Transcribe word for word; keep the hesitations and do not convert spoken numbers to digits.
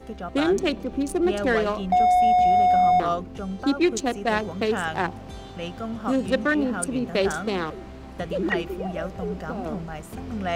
Then take the piece of material, keep your chip bag face up. The zipper needs to be face down.